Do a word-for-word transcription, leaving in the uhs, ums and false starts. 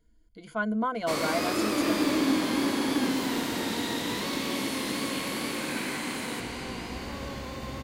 Did you find the money all right? As you expected?